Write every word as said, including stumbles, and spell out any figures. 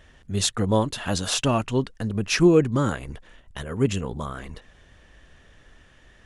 Miss Grammont has a startled and matured mind, an original mind.